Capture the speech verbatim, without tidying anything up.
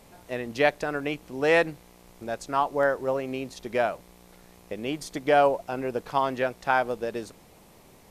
and inject underneath the lid, and that's not where it really needs to go. It needs to go under the conjunctiva that is